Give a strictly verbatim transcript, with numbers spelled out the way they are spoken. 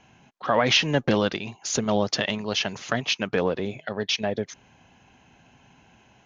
Croatian nobility, similar to English and French nobility, originated